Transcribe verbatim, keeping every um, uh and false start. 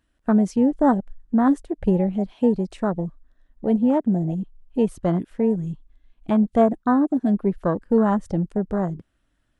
From his youth up, Master Peter had hated trouble. When he had money, he spent it freely, and fed all the hungry folk who asked him for bread.